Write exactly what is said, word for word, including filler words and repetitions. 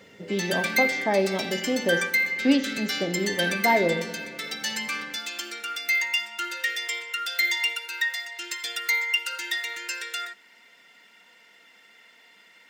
The video of Fox trying out the sneakers, which instantly went viral.